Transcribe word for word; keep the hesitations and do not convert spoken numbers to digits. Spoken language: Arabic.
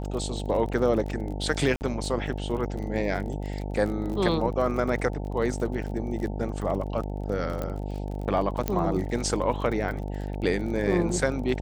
قصص بقى وكده، ولكن بشكل يخدم مصالحي بصورة ما يعني. كان كان مم. موضوع ان انا كاتب كويس ده بيخدمني جدا في العلاقات آه، في العلاقات مع مم. الجنس الاخر يعني، لان مم. انسان بيكتب